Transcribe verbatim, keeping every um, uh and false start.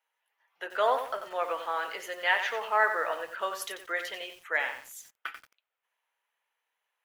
The Gulf of Morbihan is a natural harbour on the coast of Brittany, France.